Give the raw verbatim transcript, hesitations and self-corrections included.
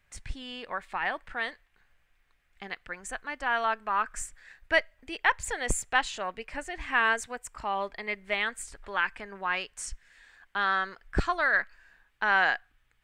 P or File Print, and it brings up my dialog box. But the Epson is special because it has what's called an advanced black and white um, color uh,